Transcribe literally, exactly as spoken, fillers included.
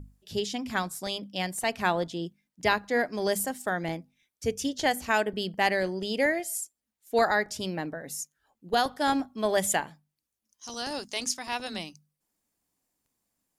education, counseling, and psychology, Doctor Melissa Furman, to teach us how to be better leaders for our team members. Welcome, Melissa. Hello, thanks for having me.